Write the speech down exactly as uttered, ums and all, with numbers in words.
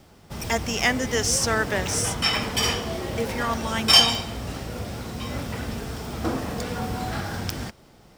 At the end of this service, if you're online, don't